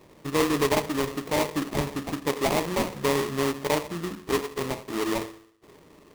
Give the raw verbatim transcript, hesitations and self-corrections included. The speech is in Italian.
livelli elevati di anticcorpi anticitoplasma dei neutrofili e ematuria.